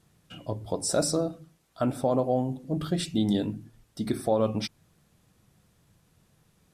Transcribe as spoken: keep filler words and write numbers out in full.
Ob Prozesse, Anforderungen und Richtlinien die geforderten